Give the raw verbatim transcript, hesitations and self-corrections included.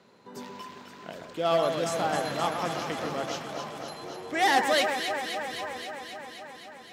Alright, go, and this time, not concentrate too much. But yeah, it's like...